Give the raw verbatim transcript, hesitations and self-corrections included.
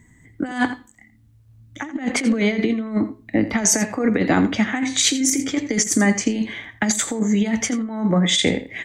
و البته باید اینو تذکر بدم که هر چیزی که قسمتی از هویت ما باشه